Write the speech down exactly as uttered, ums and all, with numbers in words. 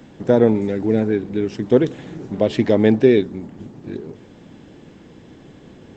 En algunos de, de los sectores, básicamente